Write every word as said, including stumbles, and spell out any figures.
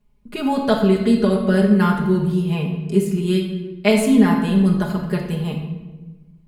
کہ وہ تخلیقی طور پر نعت گو بھی ہیں، اس لیے ایسی نعتیں منتخب کرتے ہیں۔